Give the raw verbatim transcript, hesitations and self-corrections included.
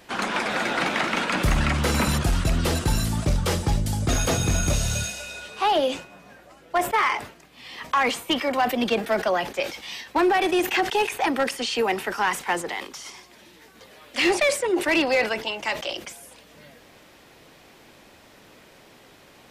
Hey, what's that? Our secret weapon to get Brooke elected. One bite of these cupcakes and Brooke's a shoo-in for class president. Those are some pretty weird-looking cupcakes.